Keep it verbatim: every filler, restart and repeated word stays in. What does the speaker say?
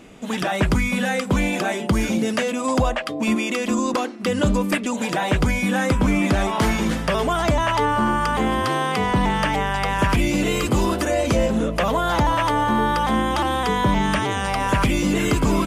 We like we, like we, like we. Them they do what we we they do, but they no go fit do we like we, like we, like we. Oh my yeah, yeah, yeah, yeah, yeah. Really good, yeah. Oh my yeah, yeah, yeah, yeah. Really good.